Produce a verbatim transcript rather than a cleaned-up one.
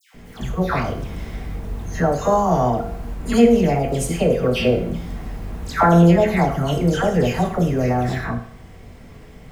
ทั่วไปแล้วก็ไม่มีอะไรเป็นพิเศษโดดเด่นตอนนี้ในแถวน้องอิวก็เหลือแค่คนเดียวแล้วนะคะ